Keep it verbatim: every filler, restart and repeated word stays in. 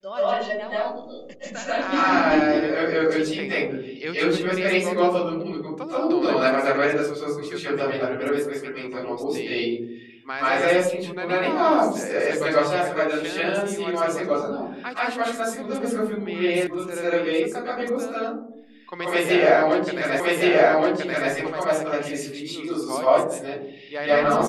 Olha, já me dá um... Ah, eu, eu, eu te entendo. Eu tive uma experiência igual a todo mundo. Todo mundo não, né? Mas a maioria das pessoas que eu também, na primeira vez que eu experimentei, eu não gostei. Mas aí, assim, tipo, não é nem esse negócio, ah, você vai dando chance e uma hora você gosta, não. Ah, tipo, acho que na segunda vez que eu fui comer, na terceira vez, eu acabei gostando. Comecei a onde, né? Comecei a onde, né? Sempre começa com aqueles fritinhos, os hots, né? E aí, não,